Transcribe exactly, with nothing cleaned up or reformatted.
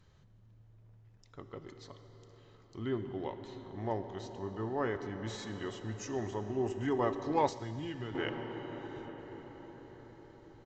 как говорится. Линдблад. Малквист выбивает и Веселье с мячом. Заблос делает классный Нибели.